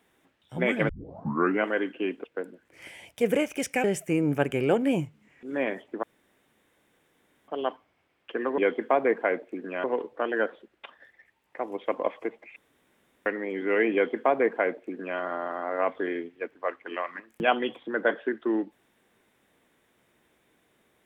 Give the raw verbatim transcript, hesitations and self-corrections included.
Ναι, και με την Βορειοανατολική Αμερική το πέντε. Και βρέθηκες κάπου στην Βαρκελόνη? Ναι, στη Βαρκελόνη. Αλλά και λόγω γιατί πάντα είχα έτσι μια... Θα έλεγα κάπως από αυτές τις... παίρνει η ζωή, γιατί πάντα είχα έτσι μια αγάπη για τη Βαρκελόνη. Μια μίξη μεταξύ του